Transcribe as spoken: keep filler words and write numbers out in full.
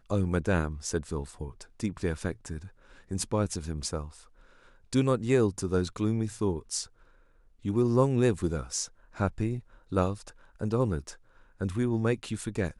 "Oh, madame," said Villefort, deeply affected, in spite of himself, "do not yield to those gloomy thoughts. You will long live with us, happy, loved, and honored, and we will make you forget